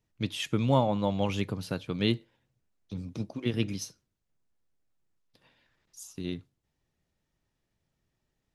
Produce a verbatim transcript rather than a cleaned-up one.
Mais tu, je peux moins en, en manger comme ça, tu vois. Mais j'aime beaucoup les réglisses. C'est